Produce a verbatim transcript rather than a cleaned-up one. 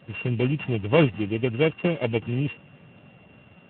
Symboliczne gwoździe do drzewca obok miejsc